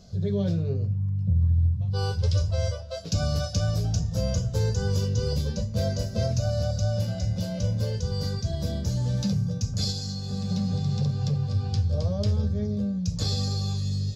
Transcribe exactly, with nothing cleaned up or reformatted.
Yo tengo el...